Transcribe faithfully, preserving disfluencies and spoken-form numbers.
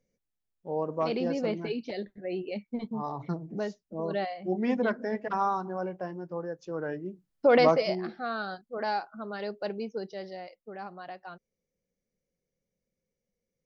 और मेरी बाकी भी असल में। वैसे ही चल रही है। हाँ बस हो तो रहा उम्मीद है। रखते हैं कि हाँ आने वाले टाइम में थोड़ी अच्छी हो जाएगी। थोड़े से, बाकी हाँ थोड़ा हमारे ऊपर भी सोचा जाए, थोड़ा हमारा काम